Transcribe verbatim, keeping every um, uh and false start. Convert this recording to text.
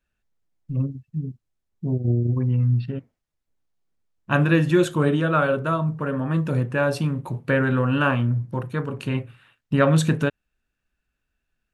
No sé. Uy, en serio. Andrés, yo escogería la verdad por el momento G T A cinco, pero el online. ¿Por qué? Porque digamos que todo